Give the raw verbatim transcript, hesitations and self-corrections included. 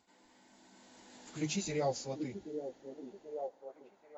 включи сериал сваты